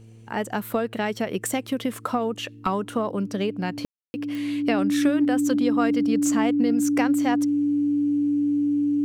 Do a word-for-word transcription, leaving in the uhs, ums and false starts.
als erfolgreicher Executive Coach, Autor und Redner tätig. Ja, und schön, dass du dir heute die Zeit nimmst. Ganz herzlich